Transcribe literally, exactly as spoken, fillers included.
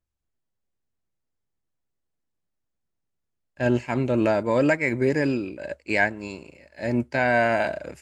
الحمد لله. بقول لك يا كبير ال... يعني انت